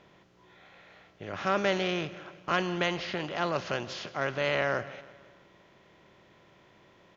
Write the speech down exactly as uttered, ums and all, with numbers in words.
You know, how many unmentioned elephants are there